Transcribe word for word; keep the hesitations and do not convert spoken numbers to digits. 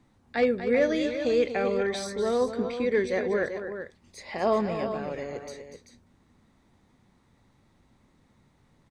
I really hate our slow computers at work. Tell me about it.